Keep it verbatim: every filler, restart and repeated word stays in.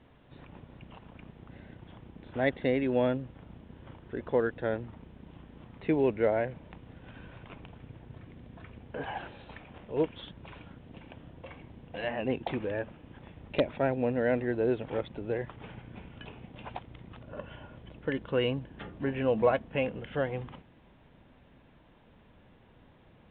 It's nineteen eighty-one, three quarter ton, two wheel drive. Oops, that ain't too bad. Can't find one around here that isn't rusted there. It's pretty clean. Original black paint in the frame.